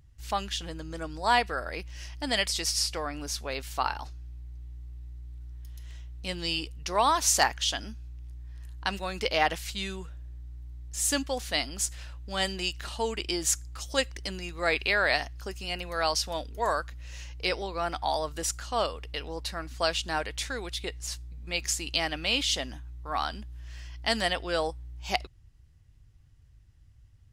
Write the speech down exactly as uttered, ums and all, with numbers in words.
function in the minim library, and then it's just storing this WAV file. In the draw section, I'm going to add a few simple things. When the code is clicked in the right area, clicking anywhere else won't work. It will run all of this code. It will turn flesh now to true, which gets makes the animation run, and then it will ha